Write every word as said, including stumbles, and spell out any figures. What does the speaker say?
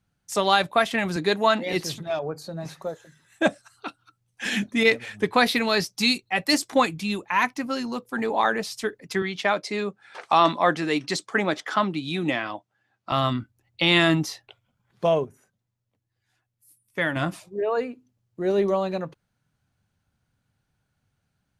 It's a live question. It was a good one. It's no. What's the next question? the The question was: Do you, at this point, do you actively look for new artists to to reach out to, um, or do they just pretty much come to you now? Um, and both. Fair enough. Really, really, we're only going to.